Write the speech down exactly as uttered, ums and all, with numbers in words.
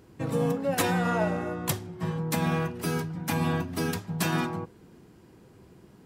bunga.